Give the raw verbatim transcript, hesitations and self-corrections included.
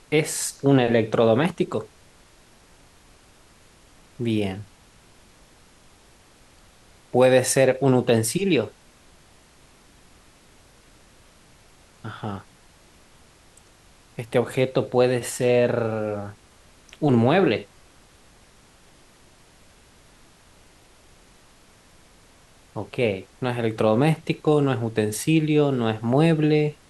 ¿Es un electrodoméstico? Bien. ¿Puede ser un utensilio? Ajá. Este objeto puede ser un mueble. Ok. No es electrodoméstico, no es utensilio, no es mueble.